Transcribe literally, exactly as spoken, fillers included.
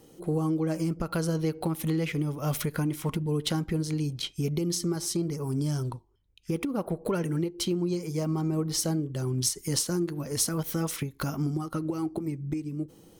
kuwangula empaka za the Confederation of African Football Champions League ye Dennis Masinde Onyango yatuuka ku kkula lino ne ttiimu ye eya Mamelodi Sundowns esangibwa e South Africa mu mwaka gwa nkumi bbiri mu